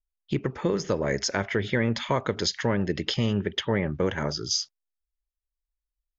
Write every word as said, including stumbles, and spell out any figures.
He proposed the lights after hearing talk of destroying the decaying Victorian boathouses.